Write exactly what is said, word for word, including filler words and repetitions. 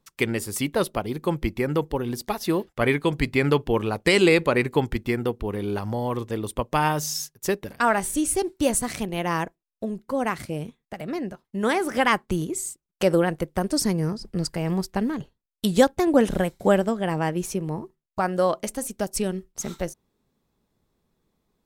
que necesitas para ir compitiendo por el espacio, para ir compitiendo por la tele, para ir compitiendo por el amor de los papás, etcétera. Ahora sí se empieza a generar un coraje tremendo. No es gratis que durante tantos años nos caíamos tan mal. Y yo tengo el recuerdo grabadísimo cuando esta situación se empezó.